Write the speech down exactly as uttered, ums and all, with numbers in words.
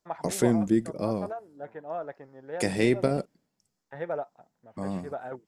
محبوبة حرفيا بيج اكتر اه مثلا، لكن اه لكن اللي هي الميزة كهيبة. كهبة لا، ما فيهاش اه هبة قوي.